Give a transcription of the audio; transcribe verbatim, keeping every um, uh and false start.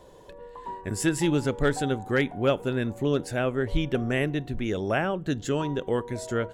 And since he was a person of great wealth and influence, however, he demanded to be allowed to join the orchestra